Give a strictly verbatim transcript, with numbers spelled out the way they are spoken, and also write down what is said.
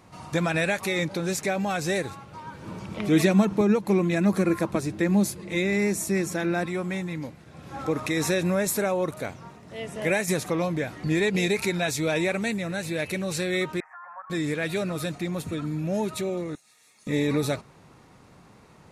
De manera que entonces, ¿qué vamos a hacer? Yo llamo al pueblo colombiano que recapacitemos ese salario mínimo, porque esa es nuestra horca. Exacto. Gracias, Colombia. Mire, mire que en la ciudad de Armenia, una ciudad que no se ve, como le dijera yo, no sentimos pues mucho eh, los